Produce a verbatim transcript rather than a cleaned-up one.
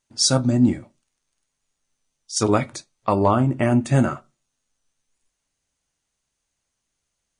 Submenu. Select Align Antenna.